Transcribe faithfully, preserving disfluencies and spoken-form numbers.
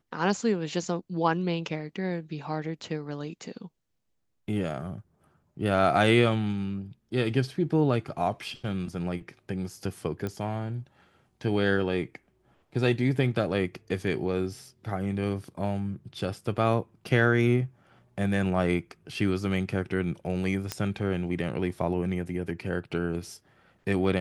honestly, it was just a one main character, it'd be harder to relate to. Yeah. Yeah, I um yeah, it gives people like options and like things to focus on to where like because I do think that like if it was kind of um just about Carrie and then like she was the main character and only the center and we didn't really follow any of the other characters, it wouldn't